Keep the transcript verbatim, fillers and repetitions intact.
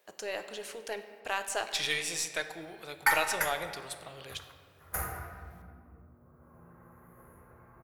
A to je akože full time práca. Čiže vy ste si takú, takú pracovnú agentúru spravili ešte?